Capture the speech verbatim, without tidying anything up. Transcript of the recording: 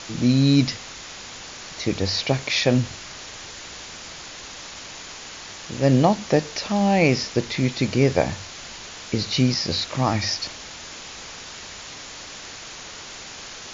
lead to destruction. The knot that ties the two together is Jesus Christ.